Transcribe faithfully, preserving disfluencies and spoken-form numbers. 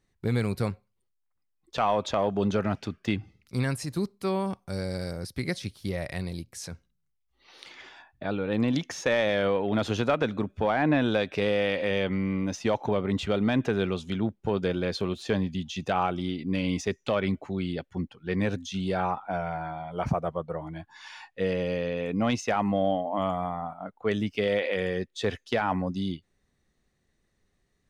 Benvenuto. Ciao, ciao, buongiorno a tutti. Innanzitutto, eh, spiegaci chi è Enel-X. Allora, Enel-X è una società del gruppo Enel che ehm, si occupa principalmente dello sviluppo delle soluzioni digitali nei settori in cui appunto l'energia eh, la fa da padrone. Eh, noi siamo eh, quelli che eh, cerchiamo di